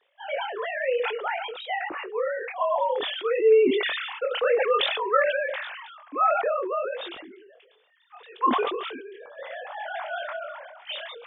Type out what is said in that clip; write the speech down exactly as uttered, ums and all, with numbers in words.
I got Larry if you'd like to check my work. Oh, sweet. The place looks terrific. Look, look, look.